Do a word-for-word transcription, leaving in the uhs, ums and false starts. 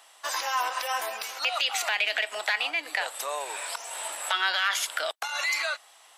May tips pa rin kakalip mong taninan ka. Pangagas ka.